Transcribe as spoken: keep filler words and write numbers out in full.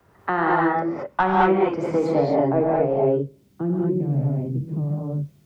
And I made the decision, okay, I'm going to go away because